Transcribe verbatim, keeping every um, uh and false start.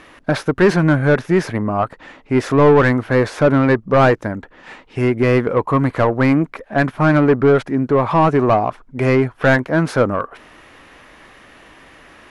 As the prisoner heard this remark, his lowering face suddenly brightened. He gave a comical wink, and finally burst into a hearty laugh, gay, frank, and sonorous.